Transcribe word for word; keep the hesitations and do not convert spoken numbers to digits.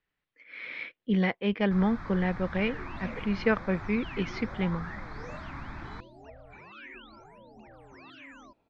Il a également collaboré à plusieurs revues et suppléments.